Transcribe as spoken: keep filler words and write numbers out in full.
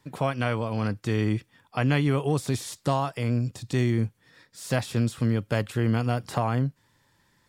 quite know what I want to do. I know you were also starting to do sessions from your bedroom at that time.